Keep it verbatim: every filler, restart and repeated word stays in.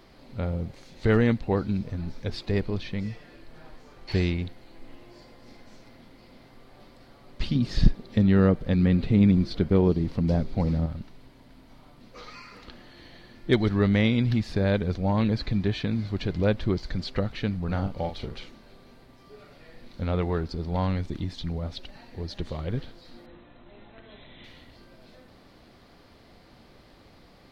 uh, very important in establishing the peace in Europe and maintaining stability from that point on. It would remain, he said, as long as conditions which had led to its construction were not altered. In other words, as long as the East and West was divided.